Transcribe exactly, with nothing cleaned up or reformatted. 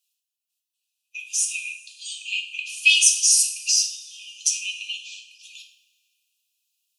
It was like, my face was super swollen all the time. I mean,